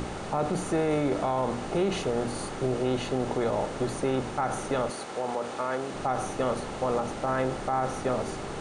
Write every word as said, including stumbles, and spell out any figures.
How to say um, patience in Haitian Creole? You say patience one more time, patience one last time, patience.